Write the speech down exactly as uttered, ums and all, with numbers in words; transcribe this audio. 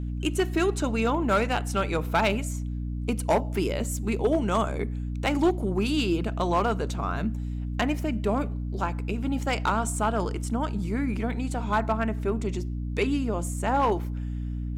It's a filter. We all know that's not your face. It's obvious. We all know. They look weird a lot of the time. And if they don't, like, even if they are subtle, it's not you. You don't need to hide behind a filter. Just be yourself.